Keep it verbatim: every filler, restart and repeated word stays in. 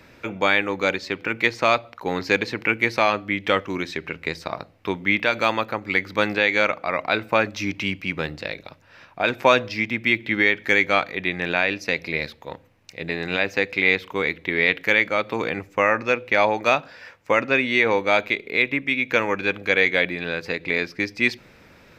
Bind होगा receptor के साथ, कौन से रिसेप्टर के साथ, बीटा टू रिसेप्टर के साथ। तो बीटा गामा कम्प्लेक्स बन जाएगा और अल्फा जीटीपी बन जाएगा। अल्फा जीटीपी एक्टिवेट करेगा एडेनिलाइल साइक्लेज को, एडेनिलाइल साइक्लेज को एक्टिवेट करेगा। तो इन फर्दर क्या होगा, फर्दर ये होगा कि एटीपी की कन्वर्जन करेगा एडेनिलाइल साइक्लेज किस चीज़